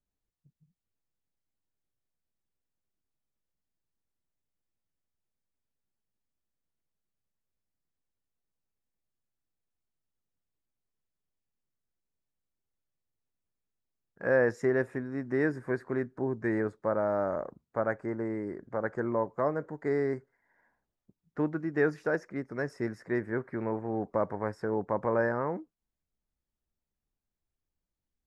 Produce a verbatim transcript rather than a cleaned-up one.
É, se ele é filho de Deus e foi escolhido por Deus para, para aquele, para aquele local, né? Porque tudo de Deus está escrito, né? Se ele escreveu que o novo Papa vai ser o Papa Leão,